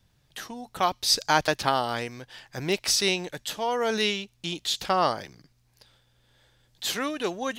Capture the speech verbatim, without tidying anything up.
two cups at a time, mixing thoroughly each time. Through the wood